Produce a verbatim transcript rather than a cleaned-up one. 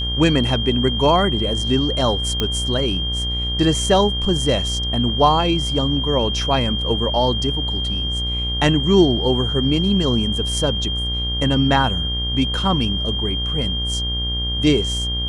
Women have been regarded as little else but slaves. Did a self-possessed and wise young girl triumph over all difficulties and rule over her many millions of subjects in a matter becoming a great prince? This